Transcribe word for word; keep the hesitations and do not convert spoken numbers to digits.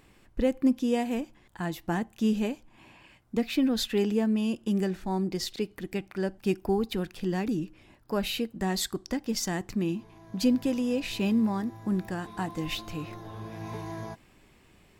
प्रयत्न किया है, आज बात की है दक्षिण ऑस्ट्रेलिया में इंगलफॉर्म डिस्ट्रिक्ट क्रिकेट क्लब के कोच और खिलाड़ी कौशिक दास गुप्ता के साथ में, जिनके लिए शेन वॉर्न उनका आदर्श थे।